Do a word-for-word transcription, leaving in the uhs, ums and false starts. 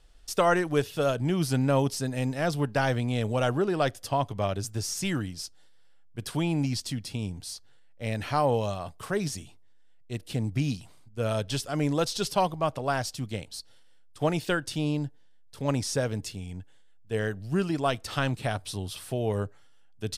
started with uh, news and notes, and, and as we're diving in, what I really like to talk about is the series between these two teams and how uh, crazy it can be. The just, I mean, let's just talk about the last two games, twenty thirteen, twenty seventeen. They're really like time capsules for the